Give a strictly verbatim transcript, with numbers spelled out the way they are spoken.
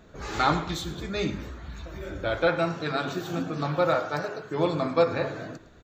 नाम की सूची नहीं, डाटा डंप एनालिसिस में तो नंबर आता है, तो केवल नंबर है।